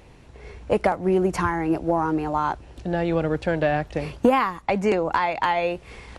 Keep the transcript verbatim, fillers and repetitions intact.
It got really tiring. It wore on me a lot. And now you want to return to acting? Yeah, I do. I, I